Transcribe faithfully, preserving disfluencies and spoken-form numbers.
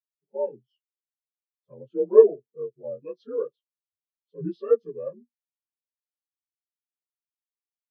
Suppose. Tell us your riddle, they replied. Let's hear it. So he said to them,